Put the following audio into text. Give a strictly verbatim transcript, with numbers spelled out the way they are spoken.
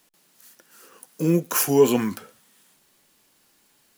ungfurmb